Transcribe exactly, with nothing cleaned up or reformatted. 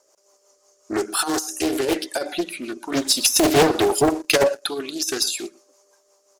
Le prince-évêque applique une politique sévère de recatholisation.